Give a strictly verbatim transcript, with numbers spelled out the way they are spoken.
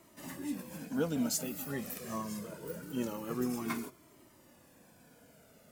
really mistake free. Um, you know, everyone